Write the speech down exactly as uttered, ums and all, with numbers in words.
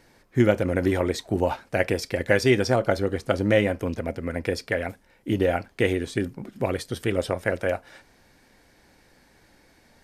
hyvä tämmöinen viholliskuva, tämä keskiaika. Ja siitä se alkaisi oikeastaan se meidän tuntema tämmöinen keskiajan idean kehitys valistusfilosofeilta. Ja